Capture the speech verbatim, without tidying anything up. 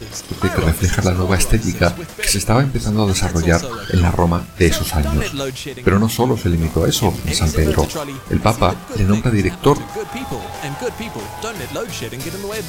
que refleja la nueva estética que se estaba empezando a desarrollar en la Roma de esos años. Pero no solo se limitó a eso en San Pedro. El Papa le nombra director